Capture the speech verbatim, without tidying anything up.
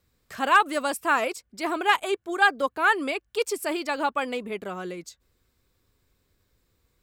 खराब व्यवस्था अछि जे हमरा एहि पूरा दोकानमे किछु सही जगह पर नहि भेटि रहल अछि।